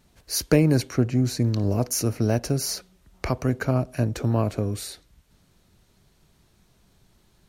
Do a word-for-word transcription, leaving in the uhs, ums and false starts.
Spain is producing lots of lettuce, paprika and tomatoes.